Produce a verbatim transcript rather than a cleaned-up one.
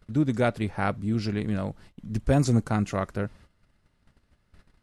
do the gut rehab. Usually, you know, it depends on the contractor.